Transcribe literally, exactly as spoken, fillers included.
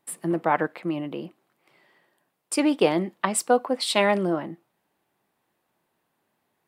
and the broader community. To begin, I spoke with Sharon Lewin.